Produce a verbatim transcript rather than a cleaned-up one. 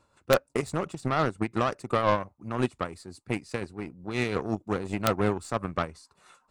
But it's not just Mariners. We'd like to grow our knowledge base, as Pete says. We we're all, well, as you know, we're all Southern based.